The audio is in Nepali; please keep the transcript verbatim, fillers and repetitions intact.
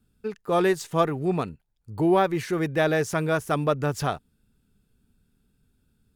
कलेज फर वुमन गोवा विश्वविद्यालयसँग सम्बद्ध छ।